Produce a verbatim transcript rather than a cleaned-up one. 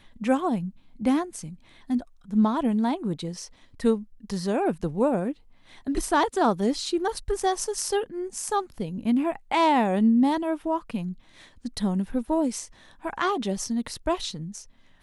drawing, dancing, and the modern languages to deserve the word. And besides all this, she must possess a certain something in her air and manner of walking, the tone of her voice, her address and expressions.